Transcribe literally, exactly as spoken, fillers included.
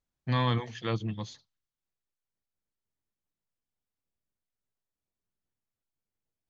ما مالهمش لازمة أصلا.